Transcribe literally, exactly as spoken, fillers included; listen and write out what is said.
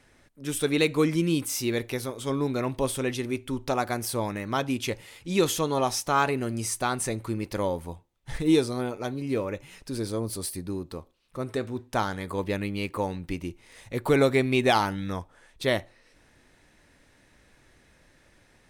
Giusto, vi leggo gli inizi perché sono son lunghe, non posso leggervi tutta la canzone, ma dice: io sono la star in ogni stanza in cui mi trovo. Io sono la migliore, tu sei solo un sostituto. Quante puttane copiano i miei compiti e quello che mi danno. Cioè,